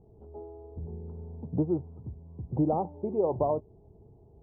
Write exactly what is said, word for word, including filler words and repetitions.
This is the last video about